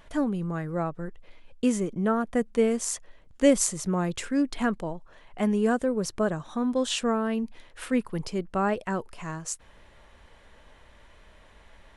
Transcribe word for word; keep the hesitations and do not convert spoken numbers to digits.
Tell me, my Robert, is it not that this, this is my true temple, and the other was but a humble shrine frequented by outcasts?